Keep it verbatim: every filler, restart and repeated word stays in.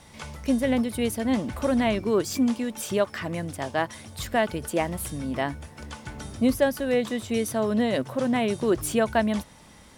퀸즐랜드주에서는 코로나십구 신규 지역 감염자가 추가되지 않았습니다. 뉴사우스웨일즈 주에서 오늘 코로나십구 지역 감염